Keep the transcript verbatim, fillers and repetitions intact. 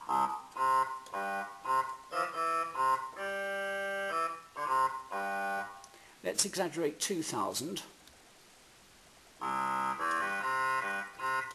Let's exaggerate two thousand.